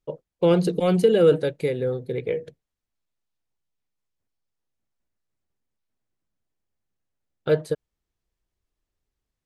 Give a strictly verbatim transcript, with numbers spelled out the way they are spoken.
कौन से कौन से लेवल तक खेले हो क्रिकेट? अच्छा।